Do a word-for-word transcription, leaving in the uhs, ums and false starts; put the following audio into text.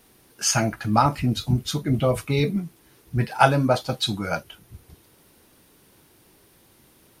Sankt Martins-Umzug im Dorf geben, mit allem, was dazugehört.